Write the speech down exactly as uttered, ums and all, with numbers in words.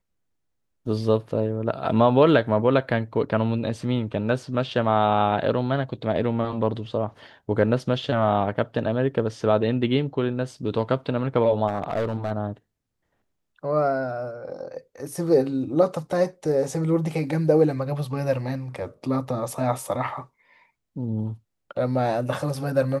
بالظبط ايوه. لا ما بقول لك ما بقول لك كان كو- كانوا منقسمين. كان ناس ماشيه مع ايرون مان، انا كنت مع ايرون مان برضو بصراحه. وكان ناس ماشيه مع كابتن امريكا، بس بعد اند جيم كل الناس بتوع كابتن امريكا بقوا مع ايرون مان عادي. هو سيف... اللقطة بتاعت سيفل وور دي كانت جامدة أوي لما جابوا سبايدر مان، كانت لقطة صايعة الصراحة. مم. لما دخلوا سبايدر مان